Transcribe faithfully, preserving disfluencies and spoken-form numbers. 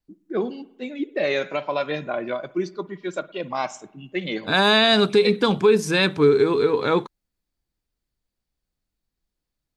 Eu não tenho ideia, para falar a verdade. Ó. É por isso que eu prefiro, sabe, porque é massa, que não tem erro. É, não tem. Então, pois é, pô, eu, eu, é o